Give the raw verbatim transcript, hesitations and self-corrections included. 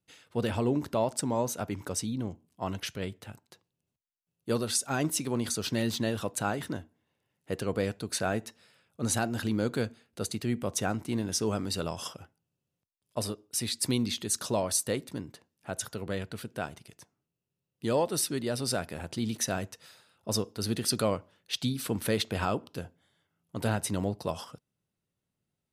wo der Halunk dazumals auch beim Casino angesprayt hat. Ja, das ist das Einzige, was ich so schnell, schnell zeichnen kann, hat Roberto gesagt. Und es hat ein bisschen mögen, dass die drei Patientinnen so haben müssen lachen. Also, es ist zumindest ein klares Statement, hat sich der Roberto verteidigt. Ja, das würde ich auch so sagen, hat Lili gesagt. Also, das würde ich sogar steif und fest behaupten. Und dann hat sie nochmal gelacht.